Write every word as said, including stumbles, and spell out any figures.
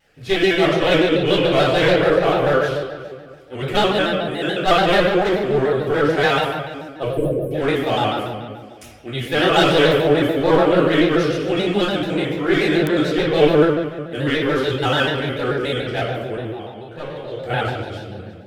Jimmy comes later to look about they have first on verse. And we come in in Isaiah forty-four, the first half of forty-five. When you stand on Isaiah forty-four, I'm going to read verses twenty-one and twenty-three, and then we're going to skip over and read verses nine and thirteen in chapter forty-five. We'll cover those passages.